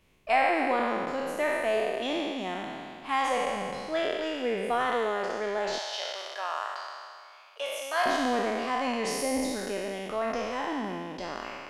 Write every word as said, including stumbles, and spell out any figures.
Everyone who puts their faith in him has a completely revitalized relationship with God. It's much more than having your sins forgiven and going to heaven when you die.